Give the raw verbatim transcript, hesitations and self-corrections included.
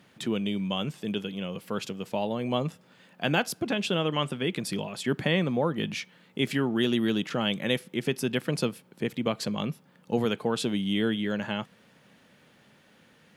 to a new month into the, you know, the first of the following month. And that's potentially another month of vacancy loss. You're paying the mortgage if you're really, really trying. And if, if it's a difference of fifty bucks a month over the course of a year, year and a half,